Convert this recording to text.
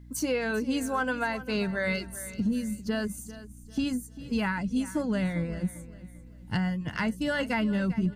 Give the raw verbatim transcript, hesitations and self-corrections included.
too. He's one of my favorites. He's just, he's, yeah, he's hilarious. And I feel like I know people